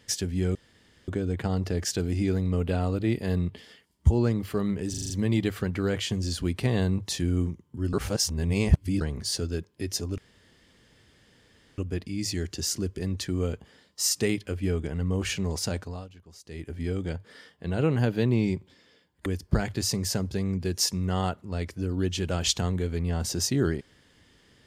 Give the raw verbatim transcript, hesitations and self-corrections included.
of yoga, the context of a healing modality, and pulling from as many different directions as we can to release the feelings so that it's a little, little bit easier to slip into a state of yoga, an emotional, psychological state of yoga. And I don't have any with practicing something that's not like the rigid Ashtanga Vinyasa series.